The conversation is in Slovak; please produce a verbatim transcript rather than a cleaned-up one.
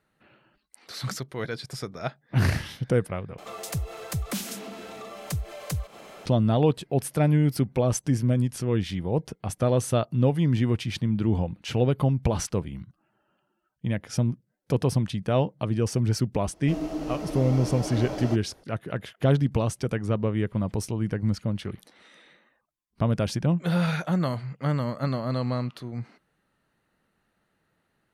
To som chcel povedať, že to sa dá. To je pravda. Na loď odstraňujúcu plasty zmeniť svoj život a stala sa novým živočíšnym druhom, človekom plastovým. Inak som, toto som čítal a videl som, že sú plasty a spomenul som si, že ty budeš, ak, ak každý plast ťa tak zabaví ako naposledy, tak sme skončili. Pamätáš si to? Uh, áno, áno, áno, áno, mám tu...